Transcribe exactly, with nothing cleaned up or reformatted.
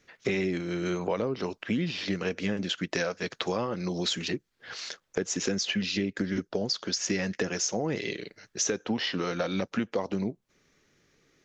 Et euh, voilà, aujourd'hui, j'aimerais bien discuter avec toi un nouveau sujet. En fait, c'est un sujet que je pense que c'est intéressant et ça touche le- la, la plupart de nous.